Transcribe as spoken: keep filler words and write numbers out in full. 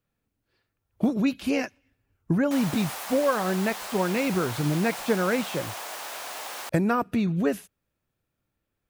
We can't really be for our next door neighbors and the next generation and not be with